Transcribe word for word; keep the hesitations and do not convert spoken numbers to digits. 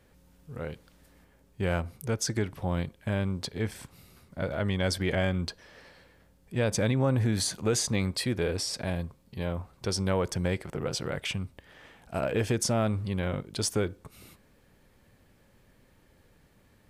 Right. Yeah, that's a good point. And if, I mean, as we end, yeah, to anyone who's listening to this and, you know, doesn't know what to make of the resurrection, uh, if it's on, you know, just the